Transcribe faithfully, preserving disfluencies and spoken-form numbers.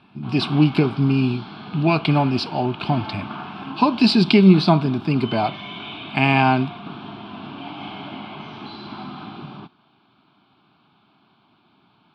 this week of me working on this old content. Hope this has given you something to think about, and